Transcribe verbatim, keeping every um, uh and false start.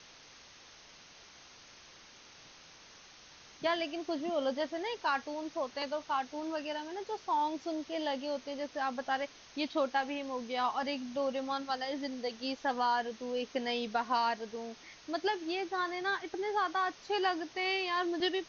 यार लेकिन कुछ भी बोलो, जैसे ना कार्टून्स होते हैं तो कार्टून वगैरह में ना जो सॉन्ग्स उनके लगे होते हैं, जैसे आप बता रहे, ये छोटा भीम हो गया, और एक डोरेमोन वाला है, जिंदगी सवार दूं एक नई बहार दूं। मतलब ये गाने ना इतने ज्यादा अच्छे लगते हैं यार, मुझे भी